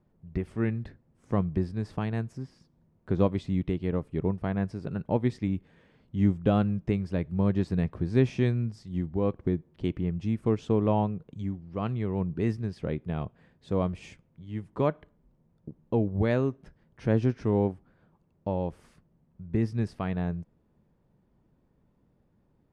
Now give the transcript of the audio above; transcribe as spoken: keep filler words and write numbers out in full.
different from business finances, because obviously you take care of your own finances, and then obviously you've done things like mergers and acquisitions. You've worked with K P M G for so long. You run your own business right now. So I'm sh- you've got a wealth treasure trove of business finance